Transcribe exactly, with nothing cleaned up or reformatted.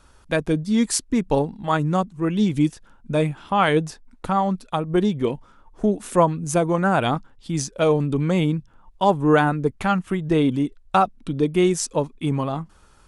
That the Duke's people might not relieve it, they hired Count Alberigo, who from Zagonara, his own domain, overran the country daily up to the gates of Imola.